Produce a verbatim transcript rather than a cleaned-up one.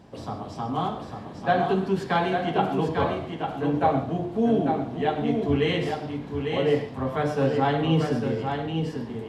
bersama-sama, bersama-sama. Dan tentu sekali dan tidak tentu lupa sekali tidak tentang buku, tentang buku yang ditulis yang ditulis oleh Profesor Zaini sendiri. sendiri.